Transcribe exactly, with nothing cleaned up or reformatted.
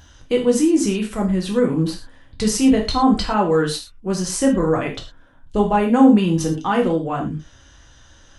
It was easy, from his rooms, to see that Tom Towers was a sybarite, though by no means an idle one.